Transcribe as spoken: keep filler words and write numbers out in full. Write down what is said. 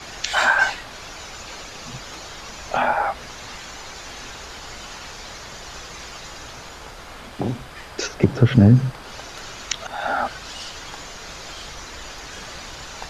Das geht so schnell.